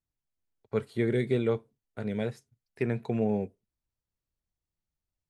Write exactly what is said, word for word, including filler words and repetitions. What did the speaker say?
Porque yo creo que los animales tienen como